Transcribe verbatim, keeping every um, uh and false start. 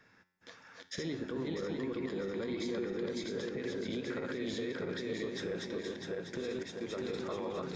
Sellised olukorrad tekitavad välisteabetööstuses, eriti I K T-sektoris tegutsejate tõelist üllatust halvas olukorras.